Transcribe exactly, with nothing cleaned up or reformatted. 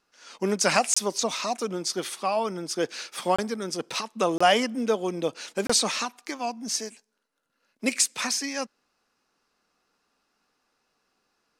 Und unser Herz wird so hart und unsere Frauen, unsere Freunde, unsere Partner leiden darunter, weil wir so hart geworden sind. Nichts passiert.